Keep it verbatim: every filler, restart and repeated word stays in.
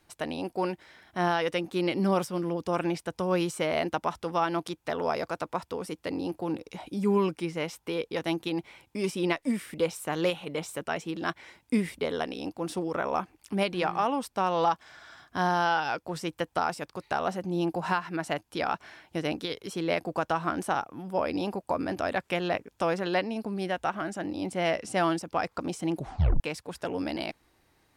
niin kuin, ää, jotenkin norsunluutornista toiseen tapahtuvaa nokittelua, joka tapahtuu sitten niin kuin julkisesti jotenkin siinä yhdessä lehdessä tai siinä yhdellä niin kuin suurella media-alustalla. Ää, kun sitten taas jotkut tällaiset niin kuin hähmäiset ja jotenkin silleen kuka tahansa voi niin kuin kommentoida kelle toiselle niin kuin mitä tahansa, niin se, se on se paikka, missä niin kuin keskustelu menee